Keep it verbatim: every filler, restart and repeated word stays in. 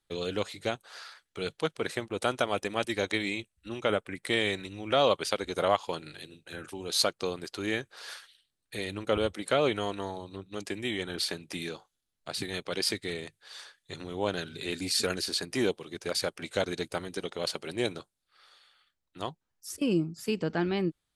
algo de lógica, pero después, por ejemplo, tanta matemática que vi, nunca la apliqué en ningún lado, a pesar de que trabajo en, en- en el rubro exacto donde estudié, eh, nunca lo he aplicado y no, no, no, no entendí bien el sentido. Así que me parece que es muy buena el, el I S E R en ese sentido, porque te hace aplicar directamente lo que vas aprendiendo, ¿no? Sí, sí, totalmente.